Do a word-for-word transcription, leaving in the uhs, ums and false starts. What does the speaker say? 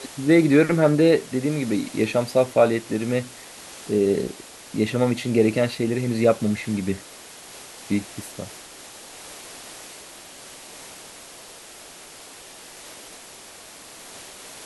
Düzeye gidiyorum hem de dediğim gibi yaşamsal faaliyetlerimi e, yaşamam için gereken şeyleri henüz yapmamışım gibi bir his var.